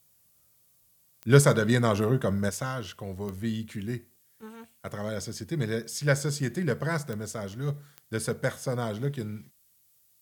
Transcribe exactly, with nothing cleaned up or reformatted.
Là, ça devient dangereux comme message qu'on va véhiculer mm-hmm. à travers la société. Mais le, si la société le prend, ce message-là, de ce personnage-là qui a une,